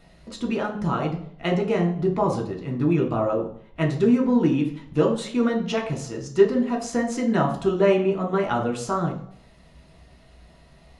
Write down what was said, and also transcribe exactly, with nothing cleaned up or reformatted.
It's to be untied and again deposited in the wheelbarrow. And do you believe those human jackasses didn't have sense enough to lay me on my other side?